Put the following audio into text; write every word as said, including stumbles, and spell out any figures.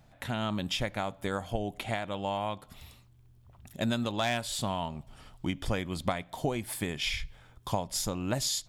com and check out their whole catalog. And then the last song we played was by Koi Fish called Celeste.